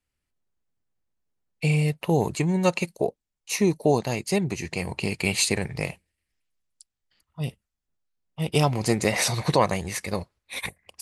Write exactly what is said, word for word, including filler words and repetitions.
えーと、自分が結構、中高大全部受験を経験してるんで、はい。はい、いや、もう全然そんなことはないんですけど、